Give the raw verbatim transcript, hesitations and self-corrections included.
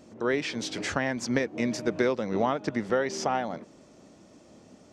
vibrations to transmit into the building. We want it to be very silent.